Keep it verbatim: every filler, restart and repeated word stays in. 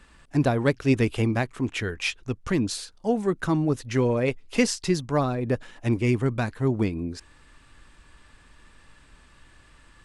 And directly they came back from church, the prince, overcome with joy, kissed his bride and gave her back her wings.